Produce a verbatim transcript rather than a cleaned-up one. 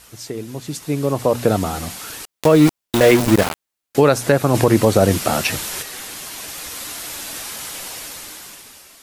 Anselmo si stringono forte la mano. Poi lei dirà: ora Stefano può riposare in pace.